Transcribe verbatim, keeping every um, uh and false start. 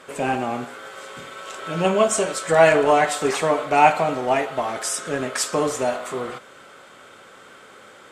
fan on. And then once it's dry, we'll actually throw it back on the light box and expose that for